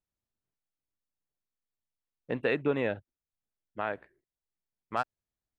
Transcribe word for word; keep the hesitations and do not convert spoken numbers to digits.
انت ايه الدنيا معاك؟